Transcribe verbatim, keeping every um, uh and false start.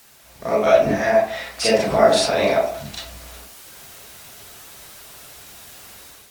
Wrong button. Santa Claus signing up.